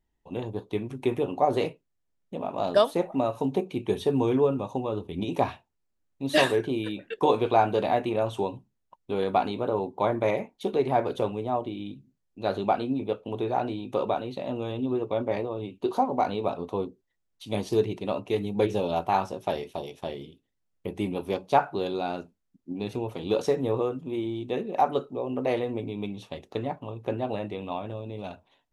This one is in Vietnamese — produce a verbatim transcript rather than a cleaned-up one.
Nên là việc kiếm kiếm việc cũng quá dễ. Nhưng mà, mà Đúng. sếp mà không thích thì tuyển sếp mới luôn và không bao giờ phải nghĩ cả. Nhưng sau đấy thì cơ hội việc làm từ này i tê đang xuống, rồi bạn ấy bắt đầu có em bé. Trước đây thì hai vợ chồng với nhau thì giả sử bạn ấy nghỉ việc một thời gian thì vợ bạn ấy sẽ là người, như bây giờ có em bé rồi thì tự khắc của bạn ấy bảo "Ừ, thôi chứ ngày xưa thì thế nọ kia nhưng bây giờ là tao sẽ phải phải phải phải tìm được việc chắc, rồi là nói chung là phải lựa sếp nhiều hơn vì đấy áp lực nó nó đè lên mình thì mình phải cân nhắc, nó cân nhắc lên tiếng nói thôi." Nên là